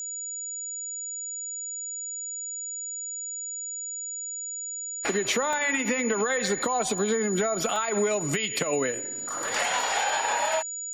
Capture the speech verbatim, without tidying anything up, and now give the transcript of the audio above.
If you try anything to raise the cost of producing jobs, I will veto it.